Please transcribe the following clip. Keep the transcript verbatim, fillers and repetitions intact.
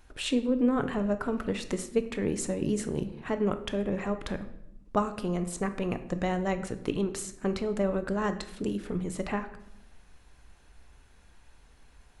She would not have accomplished this victory so easily had not Toto helped her, barking and snapping at the bare legs of the imps until they were glad to flee from his attack.